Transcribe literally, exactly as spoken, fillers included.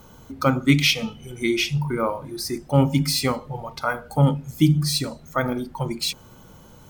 Conviction in Haitian Creole, you say conviction one more time. Conviction. Finally, conviction.